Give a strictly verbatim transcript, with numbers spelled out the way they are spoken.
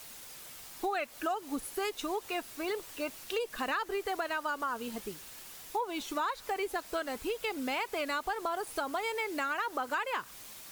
હું એટલો ગુસ્સે છું કે ફિલ્મ કેટલી ખરાબ રીતે બનાવવામાં આવી હતી. હું વિશ્વાસ કરી શકતો નથી કે મેં તેના પર મારો સમય અને નાણાં બગાડ્યા.